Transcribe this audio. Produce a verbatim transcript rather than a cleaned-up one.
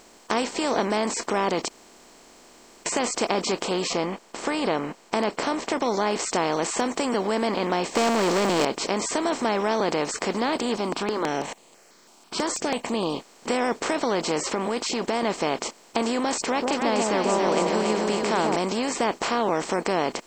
I feel immense gratitude. Access to education, freedom, and a comfortable lifestyle is something the women in my family lineage and some of my relatives could not even dream of. Just like me, there are privileges from which you benefit, and you must recognize their role in who you've become and use that power for good.